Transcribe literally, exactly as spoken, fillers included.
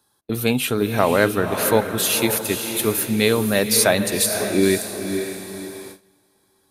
Eventually, however, the focus shifted to a female mad scientist with